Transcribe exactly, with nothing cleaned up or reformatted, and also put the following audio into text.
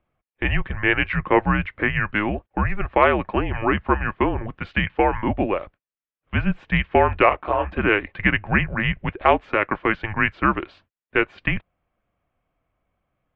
And you can manage your coverage, pay your bill, or even file a claim right from your phone with the State Farm mobile app. Visit state farm dot com today to get a great rate without sacrificing great service. That's State